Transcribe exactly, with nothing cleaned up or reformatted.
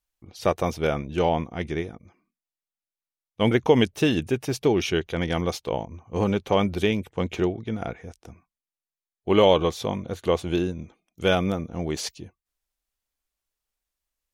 satt hans vän Jan Agrén. De hade kommit tidigt till Storkyrkan i Gamla stan och hunnit ta en drink på en krog i närheten. Olle Adolfsson ett glas vin, vännen en whisky.